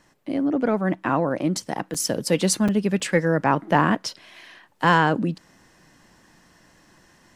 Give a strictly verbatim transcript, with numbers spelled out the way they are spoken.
a little bit over an hour into the episode. So I just wanted to give a trigger about that. Uh, we